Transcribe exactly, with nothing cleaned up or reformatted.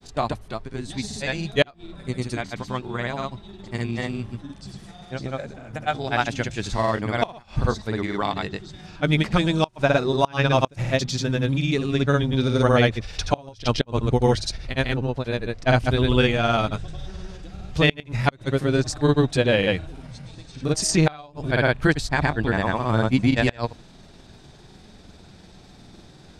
stuffed up, as we say, yep. into that front rail, and then, you know, that last jump is hard, no matter how perfectly you ride it. I mean, coming off that line off the hedges and then immediately turning to the right, tall jump on the course, Animal Planet definitely uh, playing havoc for this group today. Let's see how uh, Chris Carpenter now, uh, V D L.